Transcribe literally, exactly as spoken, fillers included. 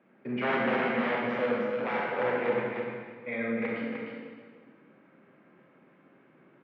enjoyed making the episodes, collect all of them, and, and keep, keep